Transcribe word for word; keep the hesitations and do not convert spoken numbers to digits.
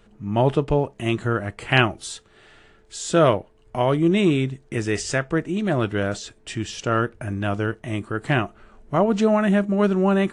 multiple Anchor accounts. So all you need is a separate email address to start another Anchor account. Why would you want to have more than one Anchor